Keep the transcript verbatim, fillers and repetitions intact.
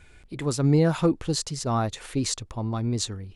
It was a mere hopeless desire to feast upon my misery.